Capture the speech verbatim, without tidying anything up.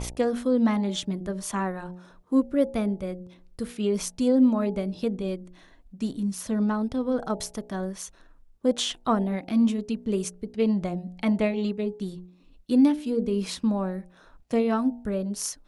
skillful management of Sarah, who pretended to fear still more than he did the insurmountable obstacles which honor and duty placed between them and their liberty. In a few days more, the young prince